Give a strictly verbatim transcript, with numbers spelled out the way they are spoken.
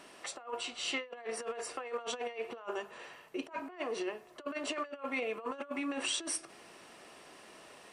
kształcić się, realizować swoje marzenia i plany. I tak będzie. To będziemy robili, bo my robimy wszystko